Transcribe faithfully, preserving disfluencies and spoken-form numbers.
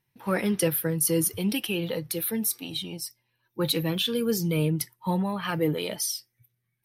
Important differences indicated a different species, which eventually was named "Homo habilis".